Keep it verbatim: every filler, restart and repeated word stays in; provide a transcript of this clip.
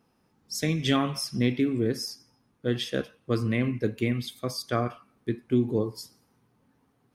Saint John's native Wes Welcher was named the game's first star with two goals.